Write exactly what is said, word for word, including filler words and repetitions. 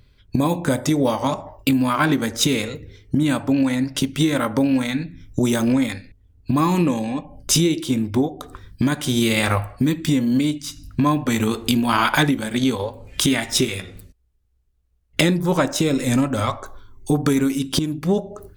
ma okati woko i mwaka alip acel mia abongwen ki pyera abongwen wi angwen ma onongo tye i kin buk ma kiyero me piem mic ma obedo i mwaka alip aryo ki acel. En buk acel eno dok obedo i kin buk